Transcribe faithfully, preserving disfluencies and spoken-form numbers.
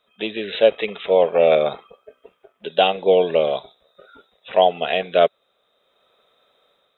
This is setting for uh, the dongle uh, from end up